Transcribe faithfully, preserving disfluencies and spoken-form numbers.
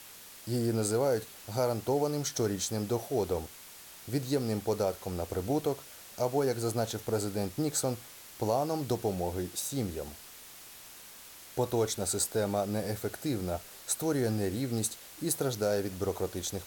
Її називають гарантованим щорічним доходом, від'ємним податком на прибуток або, як зазначив президент Ніксон, планом допомоги сім'ям. Поточна система неефективна, створює нерівність і страждає від бюрократичних